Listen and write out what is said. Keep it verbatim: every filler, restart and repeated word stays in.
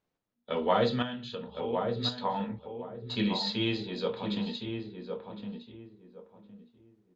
A wise man shall hold his tongue till he sees his opportunity.